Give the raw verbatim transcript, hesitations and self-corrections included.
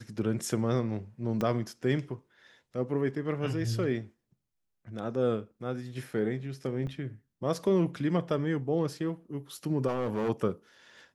que durante a semana não, não dá muito tempo. Então eu aproveitei para fazer isso Uhum. aí. Nada, nada de diferente, justamente. Mas quando o clima tá meio bom assim, eu, eu costumo dar uma volta